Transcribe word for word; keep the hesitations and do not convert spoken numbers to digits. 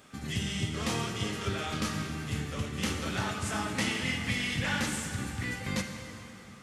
Dito, dito lang, dito, dito lang sa